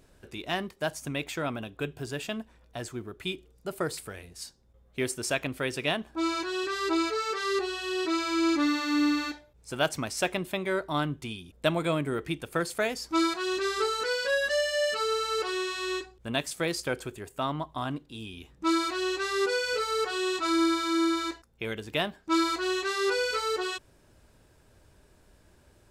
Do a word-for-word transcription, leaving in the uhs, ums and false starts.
At the end, that's to make sure I'm in a good position as we repeat the first phrase. Here's the second phrase again. So that's my second finger on D. Then we're going to repeat the first phrase. The next phrase starts with your thumb on E. Here it is again.